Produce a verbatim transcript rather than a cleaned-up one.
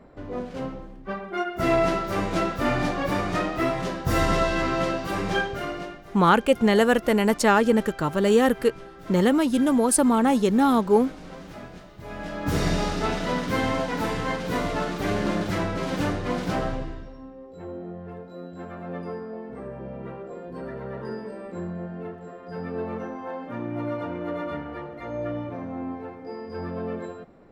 Market நிலவரத்தை நினைச்சா எனக்கு கவலையா இருக்கு. நிலைமை இன்னும் மோசமானா என்ன ஆகும்?